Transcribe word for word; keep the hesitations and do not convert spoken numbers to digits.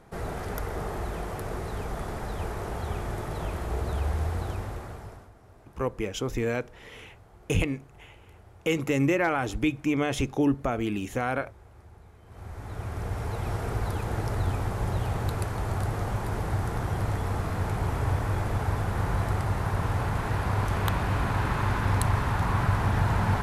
Propia sociedad en entender a las víctimas y culpabilizar